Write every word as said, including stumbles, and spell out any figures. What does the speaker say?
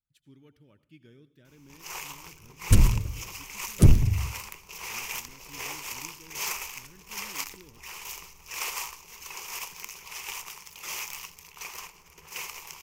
પુરવઠો અટકી ગયો ત્યારે મેં